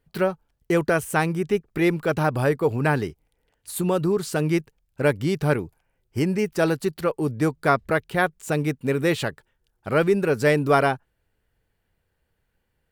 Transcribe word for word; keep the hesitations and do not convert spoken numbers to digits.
त्र एउटा साङ्गीतिक प्रेम कथा भएको हुनाले सुमधुर सङ्गीत र गीतहरू हिन्दी चलचित्र उद्योगका प्रख्यात सङ्गीत निर्देशक रविन्द्र जैनद्वारा